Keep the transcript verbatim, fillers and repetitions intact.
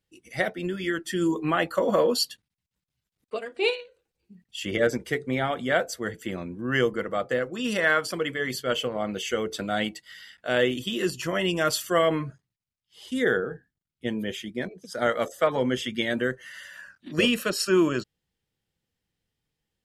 Happy New Year to my co-host, Butter Peep. She hasn't kicked me out yet, so we're feeling real good about that. We have somebody very special on the show tonight. Uh, he is joining us from here in Michigan, a fellow Michigander. Lee Fasu is